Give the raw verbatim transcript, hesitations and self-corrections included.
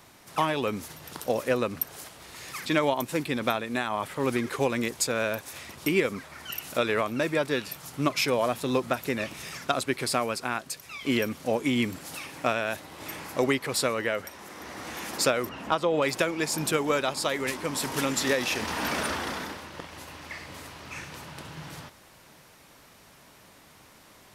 Ilam or Ilum. Do you know what, I'm thinking about it now, I've probably been calling it uh, Eyam earlier on. Maybe I did, I'm not sure, I'll have to look back in it. That was because I was at Eyam or Eyam uh, a week or so ago. So, as always, don't listen to a word I say when it comes to pronunciation.